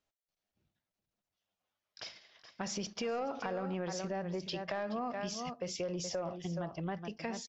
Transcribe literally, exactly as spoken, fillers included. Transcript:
Asistió a la Universidad de Chicago y se especializó en matemáticas